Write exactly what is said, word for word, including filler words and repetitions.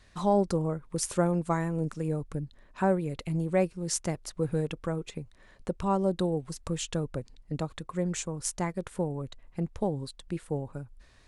The hall door was thrown violently open. Hurried and irregular steps were heard approaching. The parlour door was pushed open, and Doctor Grimshaw staggered forward and paused before her.